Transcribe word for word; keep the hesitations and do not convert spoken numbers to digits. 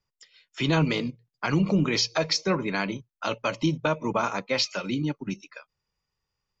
Finalment, en un congrés extraordinari, el partit va aprovar aquesta línia política.